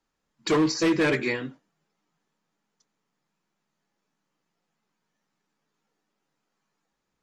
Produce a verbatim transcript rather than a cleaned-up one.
Don't say that again.